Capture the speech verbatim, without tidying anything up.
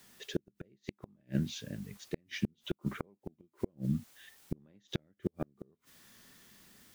to the basic commands and extensions to control Google Chrome, you may start to hunger